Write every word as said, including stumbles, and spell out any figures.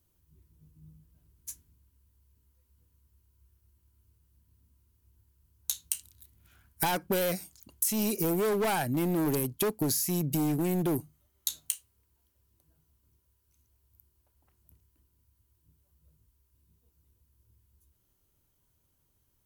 Apẹ tí ewé wà nínú rẹ̀ jókòó síbi wíńdò.